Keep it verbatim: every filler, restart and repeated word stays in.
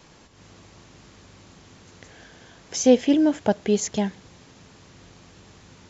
все фильмы в подписке